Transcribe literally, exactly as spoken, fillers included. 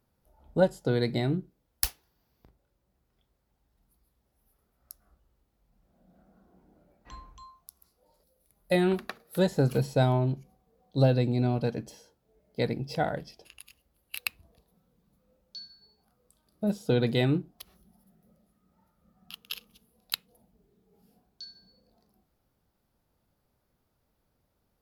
Let's do it again. And this is the sound letting you know that it's getting charged. Let's do it again.